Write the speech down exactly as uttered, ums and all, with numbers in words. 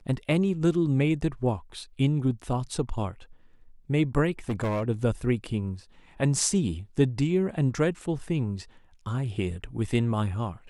and any little maid that walks in good thoughts apart may break the guard of the three kings, and see the dear and dreadful things I hid within my heart.